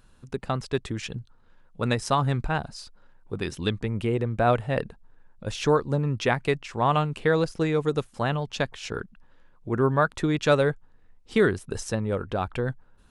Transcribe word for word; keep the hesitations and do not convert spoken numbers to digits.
of the Constitution when they saw him pass, with his limping gait and bowed head. A short linen jacket drawn on carelessly over the flannel check shirt, would remark to each other, "Here is the Senor Doctor,"